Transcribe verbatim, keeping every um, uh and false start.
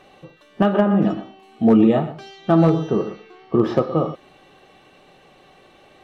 ନା ଗ୍ରାମୀଣ, ମୂଲିଆ ନା ମଜଦୁର, କୃଷକ